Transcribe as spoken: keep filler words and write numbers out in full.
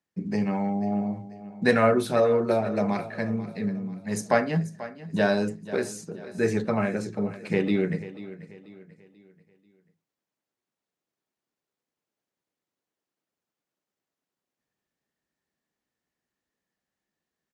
de no, de no haber usado la, la marca en, en España, ya pues de cierta manera se como que quedé libre.